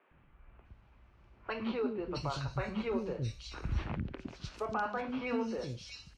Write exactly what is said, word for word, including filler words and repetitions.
Thank you, dear Papa. Thank you, dear. Papa, thank you, dear.